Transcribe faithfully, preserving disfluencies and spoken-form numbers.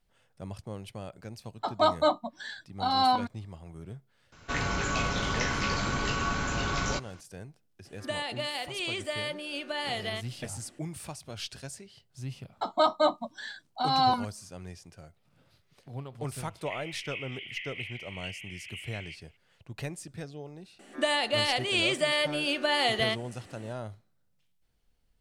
Da macht man manchmal ganz verrückte Dinge, die man sonst vielleicht nicht machen würde. One-Night-Stand ist erstmal unfassbar gefährlich. Sicher. Es ist unfassbar stressig. Sicher. Und du bereust es am nächsten Tag. hundert Prozent. Und Faktor eins stört, mir, stört mich mit am meisten, dieses Gefährliche. Du kennst die Person nicht. Man steht in der Öffentlichkeit, die Person sagt dann, ja,